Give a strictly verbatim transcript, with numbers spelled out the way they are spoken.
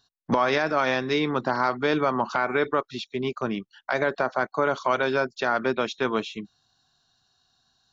باید آینده‌ای متحول و مخرب را پیش‌بینی کنیم اگر تفکر خارج از جعبه داشته باشیم.